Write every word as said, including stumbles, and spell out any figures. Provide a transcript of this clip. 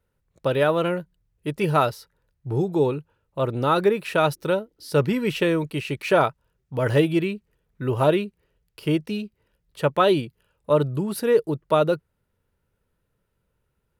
पर्यावरण, इतिहास, भूगोल और नागरिक शास्त्र सभी विषयों की शिक्षा बढ़ईगिरी, लुहारी, खेती, छपाई और दूसरे उत्पादक